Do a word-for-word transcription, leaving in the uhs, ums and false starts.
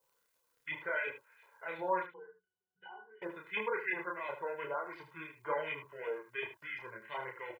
Because, and Lawrence, if the team would have came from Manitoba, that was the team going for this season and trying to go